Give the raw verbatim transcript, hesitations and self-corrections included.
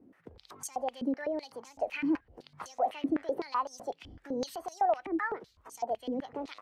小姐姐就多用了几张纸擦汗，结果餐厅对象来了一句：“你一次性用了我半包了。”小姐姐有点尴尬，